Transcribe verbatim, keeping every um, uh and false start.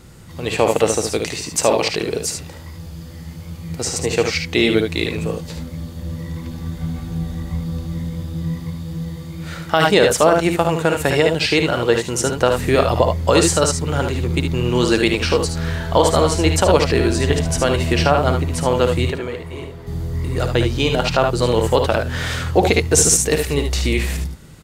Und ich hoffe, dass das wirklich die Zauberstäbe jetzt sind. Dass es nicht auf Stäbe gehen wird. Ah, hier, zwei Tiefwaffen können verheerende Schäden anrichten, sind dafür aber äußerst unhandlich und bieten nur sehr wenig Schutz. Ausnahme sind die Zauberstäbe. Sie richten zwar nicht viel Schaden an, bieten zwar dafür jede Menge, aber je nach Stab besondere Vorteile. Okay, es ist definitiv